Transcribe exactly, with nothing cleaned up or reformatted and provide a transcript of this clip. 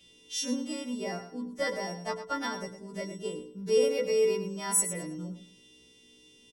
ಶೃಂಗೇರಿಯ ಉದ್ದದ ದಪ್ಪನಾದ ಕೂದಲಿಗೆ ಬೇರೆ ಬೇರೆ ವಿನ್ಯಾಸಗಳನ್ನು